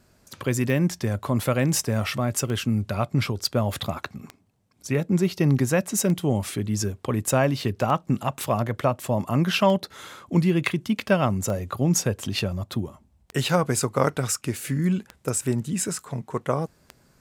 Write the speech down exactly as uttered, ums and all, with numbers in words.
Präsident der Konferenz der schweizerischen Datenschutzbeauftragten. Sie hätten sich den Gesetzesentwurf für diese polizeiliche Datenabfrageplattform angeschaut und ihre Kritik daran sei grundsätzlicher Natur. Ich habe sogar das Gefühl, dass wenn dieses Konkordat